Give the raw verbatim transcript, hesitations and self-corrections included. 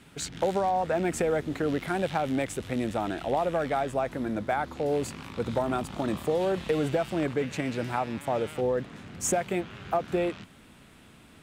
Overall, the M X A Wrecking Crew, we kind of have mixed opinions on it. A lot of our guys like them in the back holes with the bar mounts pointed forward. It was definitely a big change to have them farther forward. Second update,